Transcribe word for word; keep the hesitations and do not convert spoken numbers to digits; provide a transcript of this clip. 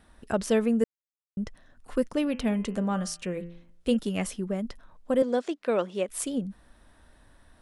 Observing the scene, quickly returned to the monastery, thinking as he went what a lovely girl he had seen.